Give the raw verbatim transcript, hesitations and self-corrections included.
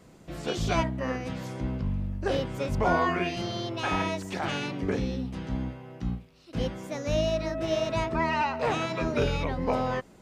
The shepherds, it's as boring as can be. It's a little bit of and a little more.